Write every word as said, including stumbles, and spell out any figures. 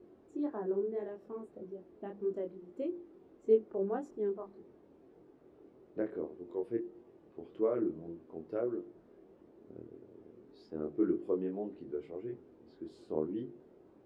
à l'emmener à la fin, c'est-à-dire la comptabilité, c'est pour moi ce qui est important. D'accord. Donc en fait, pour toi, le monde comptable, euh, c'est un peu le premier monde qui doit changer. Parce que sans lui,